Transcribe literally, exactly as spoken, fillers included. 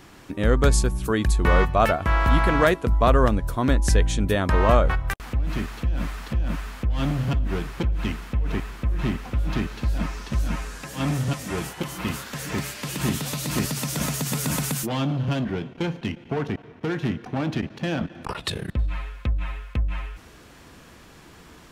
Erebus a three two zero butter. You can rate the butter on the comment section down below. twenty, ten, ten, one hundred fifty, forty, forty, twenty, ten, ten, one hundred fifty, fifty, one hundred fifty, forty, thirty, twenty, ten. Butter.